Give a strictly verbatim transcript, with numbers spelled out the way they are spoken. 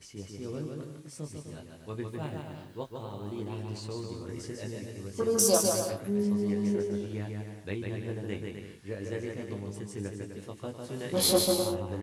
السياسية والاقتصادية، وبالفعل وقع ولي العهد السعودي والرئيس الأمريكي وسيلة الاقتصادية الاستراتيجية بين البلدين، جاء ذلك ضمن سلسلة اتفاقات ثنائية